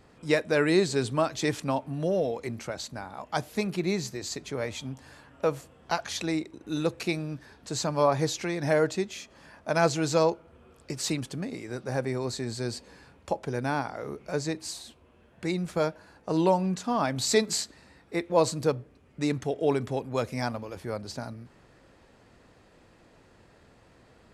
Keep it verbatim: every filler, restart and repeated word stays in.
Yet there is as much, if not more, interest now. I think it is this situation of actually looking to some of our history and heritage, and as a result, it seems to me that the heavy horse is as popular now as it's been for a long time, since it wasn't a, the import, all-important working animal, if you understand.